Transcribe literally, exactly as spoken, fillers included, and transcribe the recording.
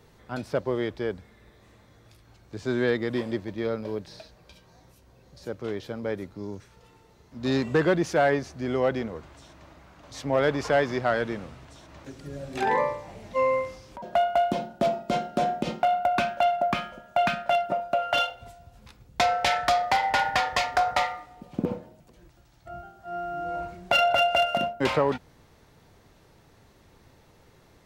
and separated. This is where you get the individual notes, separation by the groove. The bigger the size, the lower the note. Smaller the size, the higher the note. Without